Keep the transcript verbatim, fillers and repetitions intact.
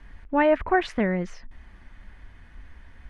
Why, of course there is.